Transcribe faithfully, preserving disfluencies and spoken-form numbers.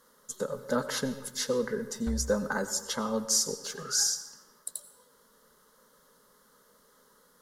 the abduction of children to use them as child soldiers.